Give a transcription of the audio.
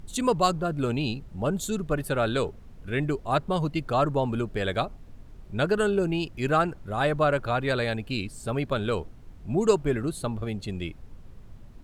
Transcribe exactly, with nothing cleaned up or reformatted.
పశ్చిమ బాగ్దాద్లోని మన్సూర్ పరిసరాల్లో రెండు ఆత్మాహుతి కారు బాంబులు పేలగా, నగరంలోని ఇరాన్ రాయబార కార్యాలయానికి సమీపంలో మూడో పేలుడు సంభవించింది.